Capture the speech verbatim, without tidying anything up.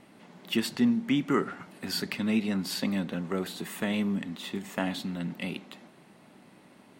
Justin Bieber is a Canadian singer that rose to fame in two thousand eight.